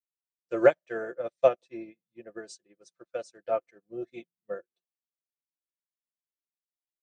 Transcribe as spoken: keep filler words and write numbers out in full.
The rector of Fatih University was Professor Doctor Muhit Mert.